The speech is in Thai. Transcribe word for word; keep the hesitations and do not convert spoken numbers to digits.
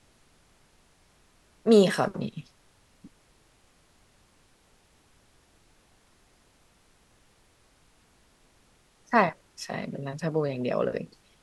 มีค่ะมีใช่ใช่เป็นร้านชาบูอย่างเดียวเลย